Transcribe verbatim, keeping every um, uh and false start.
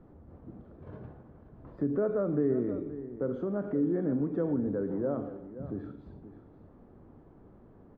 Se tratan de personas que viven en mucha vulnerabilidad.